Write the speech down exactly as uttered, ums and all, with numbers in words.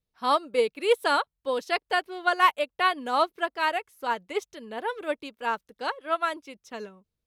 हम बेकरीसँ पोषक तत्ववला एकटा नव प्रकारक स्वादिष्ट नरम रोटी प्राप्त कऽ रोमांचित छलहुँ।